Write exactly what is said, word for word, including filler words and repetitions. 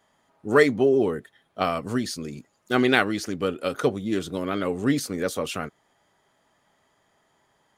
Ray Borg uh, recently. I mean, not recently, but a couple years ago. And I know recently, that's what I was trying to.